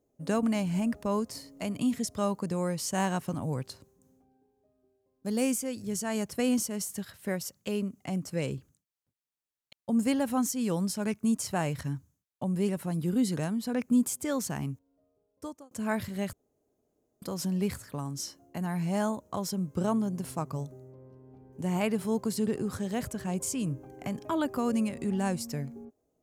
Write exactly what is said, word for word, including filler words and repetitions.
dominee Henk Poot en ingesproken door Sarah van Oort. We lezen Jesaja tweeënzestig, vers één en twee. Omwille van Sion zal ik niet zwijgen, omwille van Jeruzalem zal ik niet stil zijn, totdat haar gerecht als een lichtglans en haar heil als een brandende fakkel. De heidevolken zullen uw gerechtigheid zien en alle koningen uw luister.